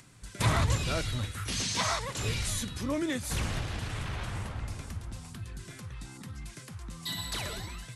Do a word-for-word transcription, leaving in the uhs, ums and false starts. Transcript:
ダークナイフエクスプロミネンス。